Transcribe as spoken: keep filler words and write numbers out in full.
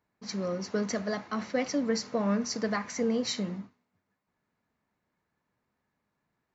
Individuals will develop a fatal response to the vaccination.